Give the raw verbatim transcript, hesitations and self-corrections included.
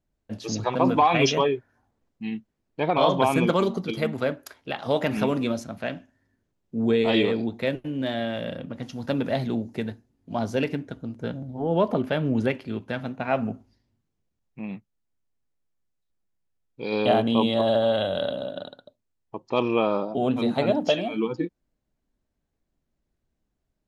كانش بس كان مهتم غصب عنه بحاجه. شويه. مم. ده كان اه غصب بس عنه انت برضو كنت بتحبه، الفيلم. فاهم؟ لا هو كان مم. خمرجي مثلا، فاهم؟ و... ايوه ايوه. وكان آه، ما كانش مهتم باهله وكده، ومع ذلك انت كنت هو بطل، فاهم؟ وذكي وبتاع، فانت حابه. مم. آه طب يعني آه، هضطر آه، قول في أن- حاجه انزل تانية. دلوقتي.